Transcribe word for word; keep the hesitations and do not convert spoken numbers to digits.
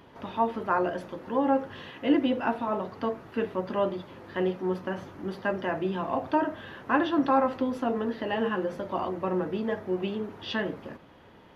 تحافظ على استقرارك اللي بيبقى في علاقتك في الفترة دي. خليك مستمتع بيها اكتر علشان تعرف توصل من خلالها لثقة اكبر ما بينك وبين شريكك.